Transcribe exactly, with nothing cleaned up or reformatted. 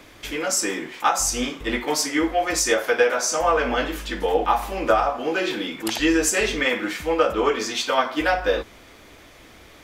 financeiros. Assim, ele conseguiu convencer a Federação Alemã de Futebol a fundar a Bundesliga. Os dezesseis membros fundadores estão aqui na tela.